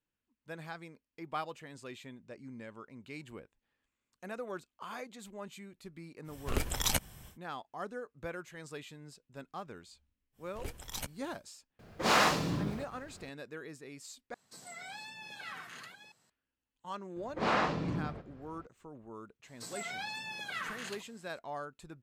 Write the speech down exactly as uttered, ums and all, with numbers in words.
than having a Bible translation that you never engage with. In other words, I just want you to be in the Word. Now, are there better translations than others? Well, yes. I need to understand that there is a spe- On one hand, we have word-for-word translations. Translations that are to the